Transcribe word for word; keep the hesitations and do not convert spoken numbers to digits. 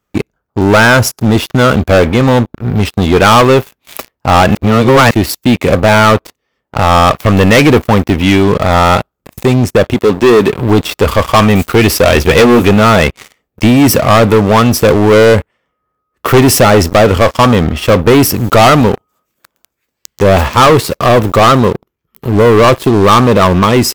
last Mishnah in Perek Gimel, Mishnah Yud Aleph. Uh, you know, go right to speak about, uh, from the negative point of view, uh, things that people did which the Chachamim criticized. Ve'elu Ganai. These are the ones that were criticized by the Chachamim. Shalbeis Garmu, the house of Garmu. Lo Ratu Lamed Al Mais